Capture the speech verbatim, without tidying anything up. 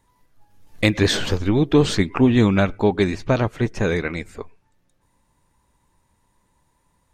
Entre sus atributos se incluye un arco que dispara flechas de granizo.